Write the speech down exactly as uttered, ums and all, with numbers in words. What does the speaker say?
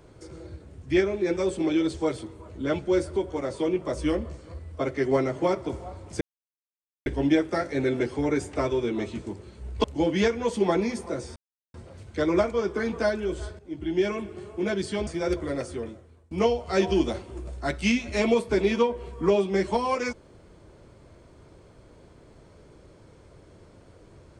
Dieron y han dado su mayor esfuerzo, le han puesto corazón y pasión para que Guanajuato se convierta en el mejor estado de México. Gobiernos humanistas que a lo largo de treinta años imprimieron una visión de de planeación. No hay duda, aquí hemos tenido los mejores